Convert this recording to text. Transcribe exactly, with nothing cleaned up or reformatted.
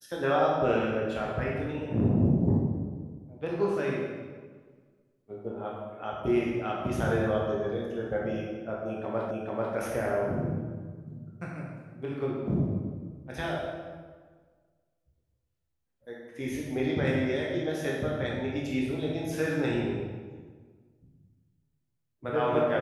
इसका जवाब अ, चारपाई तो नहीं है? बिल्कुल सही। बिल्कुल। आप आप भी आप भी सारे जवाब दे दे रहे हैं, इसलिए मैं भी अपनी कमर कस के आया हूँ। बिल्कुल। अच्छा, एक तीसरी मेरी पहेली है कि मैं सिर पर पहनने की चीज हूँ लेकिन सिर नहीं हूँ। बताओ मैं क्या